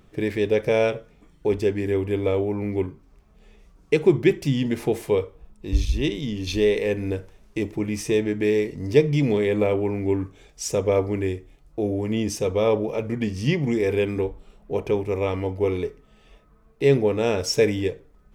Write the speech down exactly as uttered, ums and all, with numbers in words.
préfet Dakar o jaɓi rewde lawol ngol eko betti yimɓe foof G I G N e policeɓe ɓe jaggimo e lawol ngol sababude o woni sababu addude jibru e rendo o tawtorama golle ɗe gona sariya